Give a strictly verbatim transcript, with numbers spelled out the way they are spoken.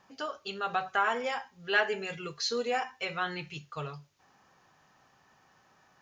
In ma battaglia Vladimir Luxuria e Vanni Piccolo.